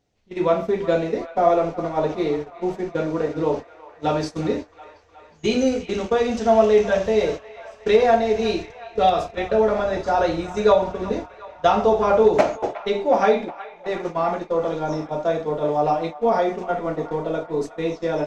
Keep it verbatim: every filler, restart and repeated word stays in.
ఇది one feet gun. ఇది కావాలనుకున్న వాళ్ళకి టూ ఫీట్ గన్ కూడా ఇందులో లభిస్తుంది. దీన్ని దీన్ని ఉపయోగించడం వల్ల ఏంటంటే స్ప్రే అనేది స్ప్రెడ్ అవ్వడం అనేది చాలా ఈజీగా ఉంటుంది. దాంతోపాటు ఎక్కువ హైట్ అంటే ఇప్పుడు మామిడి తోటలు కానీ బత్తాయి తోటలు అలా ఎక్కువ హైట్ ఉన్నటువంటి తోటలకు స్ప్రే చేయాలి